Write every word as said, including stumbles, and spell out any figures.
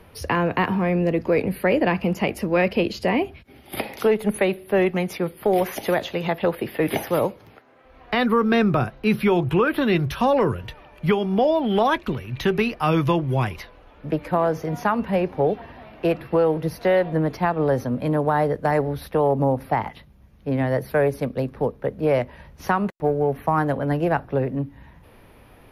um, at home that are gluten-free that I can take to work each day. Gluten-free food means you're forced to actually have healthy food as well. And remember, if you're gluten intolerant, you're more likely to be overweight. Because in some people, it will disturb the metabolism in a way that they will store more fat. You know, that's very simply put. But yeah, some people will find that when they give up gluten,